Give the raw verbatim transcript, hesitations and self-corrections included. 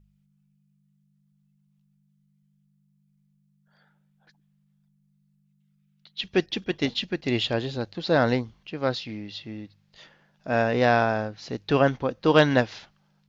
Tu peux, tu peux, té- tu peux télécharger ça, tout ça en ligne. Tu vas sur, sur euh, il y a, c'est Torrent, point- Torrent neuf.